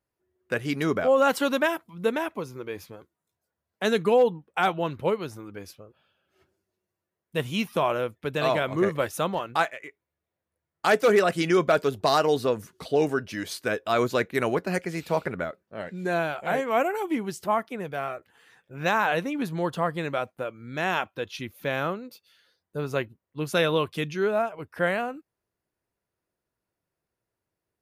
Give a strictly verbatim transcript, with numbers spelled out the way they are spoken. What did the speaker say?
that he knew about. Well, that's where the map the map was in the basement. And the gold at one point was in the basement. That he thought of, but then oh, it got okay. moved by someone. I I thought he like he knew about those bottles of clover juice that I was like, you know, what the heck is he talking about? All right. No, All right. I I don't know if he was talking about that. I think he was more talking about the map that she found. That was like looks like a little kid drew that with crayon.